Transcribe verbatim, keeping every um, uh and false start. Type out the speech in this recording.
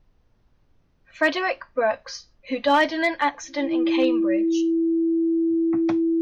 Frederick Brooks, who died in an accident in Cambridge.